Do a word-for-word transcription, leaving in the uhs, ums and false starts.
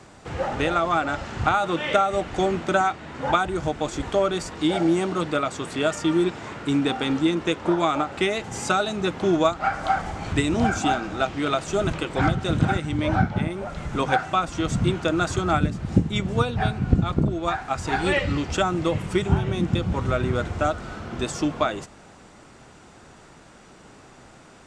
de La Habana ha adoptado contra varios opositores y miembros de la sociedad civil independiente cubana que salen de Cuba, denuncian las violaciones que comete el régimen en los espacios internacionales y vuelven a Cuba a seguir luchando firmemente por la libertad de su país.